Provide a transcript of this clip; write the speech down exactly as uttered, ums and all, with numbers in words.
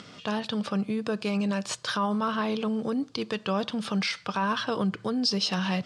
Gestaltung von Übergängen als Traumaheilung und die Bedeutung von Sprache und Unsicherheit